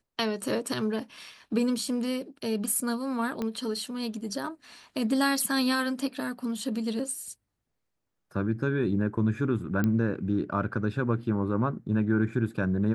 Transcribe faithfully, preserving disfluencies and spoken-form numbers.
Evet evet Emre. Benim şimdi e, bir sınavım var. Onu çalışmaya gideceğim. E, dilersen yarın tekrar konuşabiliriz. Tabii tabii yine konuşuruz. Ben de bir arkadaşa bakayım o zaman. Yine görüşürüz, kendine iyi